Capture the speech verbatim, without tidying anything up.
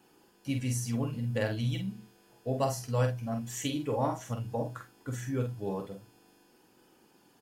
Division in Berlin, Oberstleutnant Fedor von Bock, geführt wurde.